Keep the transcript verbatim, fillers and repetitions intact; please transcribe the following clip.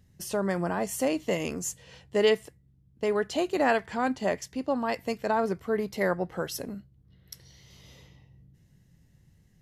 sermon when I say things that if they were taken out of context, people might think that I was a pretty terrible person.